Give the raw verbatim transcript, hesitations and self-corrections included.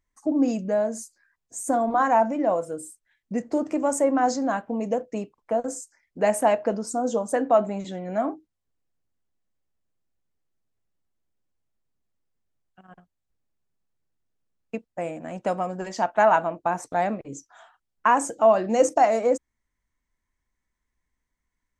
comidas são maravilhosas. De tudo que você imaginar, comidas típicas dessa época do São João. Você não pode vir em junho, não? Ah, que pena. Então vamos deixar para lá, vamos para as praias mesmo. As, olha, nesse, pe- esse